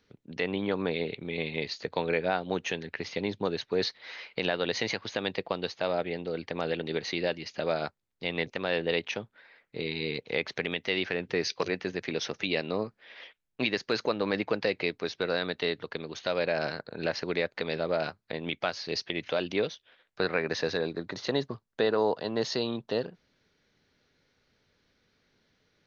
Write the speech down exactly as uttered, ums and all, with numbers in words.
De niño me, me este, congregaba mucho en el cristianismo. Después, en la adolescencia, justamente cuando estaba viendo el tema de la universidad y estaba en el tema del derecho, eh, experimenté diferentes corrientes de filosofía, ¿no? Y después cuando me di cuenta de que pues verdaderamente lo que me gustaba era la seguridad que me daba en mi paz espiritual Dios, pues regresé a ser el del cristianismo. Pero en ese inter